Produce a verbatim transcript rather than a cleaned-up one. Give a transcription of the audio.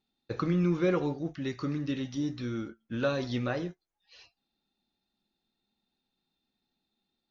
La commune nouvelle regroupe les communes déléguées de La Yemaille.